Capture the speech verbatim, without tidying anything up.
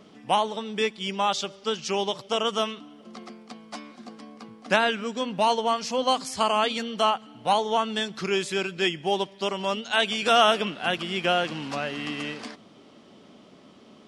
Балғынбек Имашевті жолықтырдым. Дәл бүгін балуан шолақ сарайында балуанмен күресердей болып тұрмын. Әгигагым, әгигагым ай.